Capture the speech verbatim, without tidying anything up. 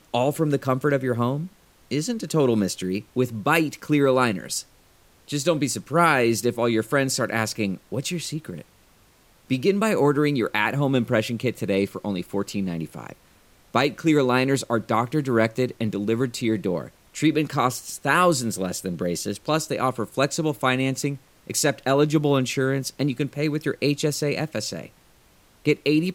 all from the comfort of your home, isn't a total mystery with Byte clear aligners. Just don't be surprised if all your friends start asking, what's your secret? Begin by ordering your at-home impression kit today for only fourteen ninety-five. Byte clear aligners are doctor-directed and delivered to your door. Treatment costs thousands less than braces, plus they offer flexible financing, accept eligible insurance, and you can pay with your H S A F S A. Get eighty